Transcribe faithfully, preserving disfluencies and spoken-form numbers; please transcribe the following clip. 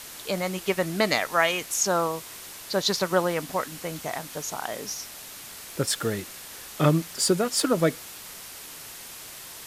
in any given minute, right? So, so it's just a really important thing to emphasize. That's great. Um, so that's sort of like